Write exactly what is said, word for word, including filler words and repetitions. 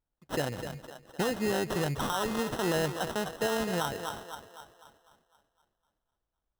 Done. Would you like to empower you to live a fulfilling life?